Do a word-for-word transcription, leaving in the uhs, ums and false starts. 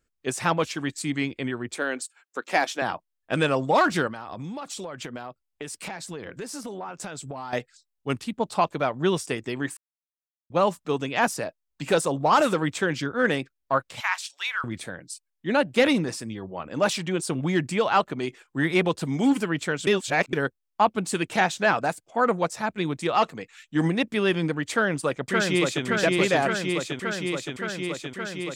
is how much you're receiving in your returns for cash now. And then a larger amount, a much larger amount, is cash later. This is a lot of times why when people talk about real estate, they refer to wealth building asset, because a lot of the returns you're earning are cash later returns. You're not getting this in year one unless you're doing some weird deal alchemy where you're able to move the returns later up into the cash now. That's part of what's happening with deal alchemy. You're manipulating the returns like appreciation, appreciation, appreciation, appreciation, appreciation, appreciation, appreciation.